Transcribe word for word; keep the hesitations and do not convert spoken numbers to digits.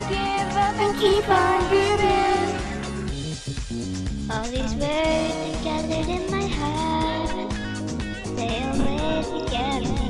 Give up and keep on living. All these words are gathered in my heart. They always together.